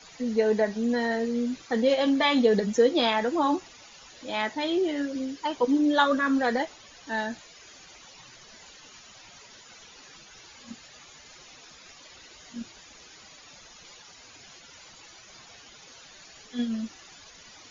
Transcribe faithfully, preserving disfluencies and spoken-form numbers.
Dự định ờ, hình như em đang dự định sửa nhà đúng không? Nhà thấy thấy cũng lâu năm rồi đấy. À, ừ.